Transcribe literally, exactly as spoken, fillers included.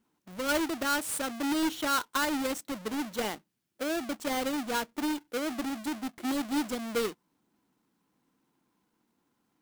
World दा सभनें शा हाईएस्ट ब्रिज ऐ। ओह् बेचारे यात्री एह् ब्रिज दिक्खने गी जंदे।